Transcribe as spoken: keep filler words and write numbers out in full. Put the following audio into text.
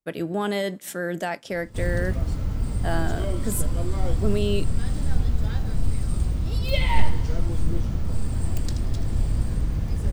what he wanted for that character. Because uh, when we... Yeah!